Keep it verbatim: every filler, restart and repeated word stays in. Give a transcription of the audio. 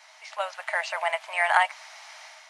Slows the cursor when it's near an icon.